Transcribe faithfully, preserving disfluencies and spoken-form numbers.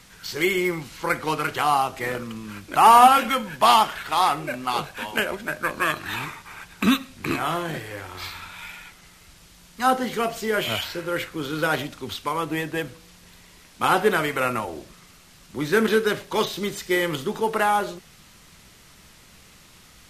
svým frkodrťákem. Tak bacha na to. Ne, už ne, ne, ne. Ja, ja. A teď, chlapci, až se trošku ze zážitku vzpamatujete, máte na vybranou. Buď zemřete v kosmickém vzduchoprázdnu,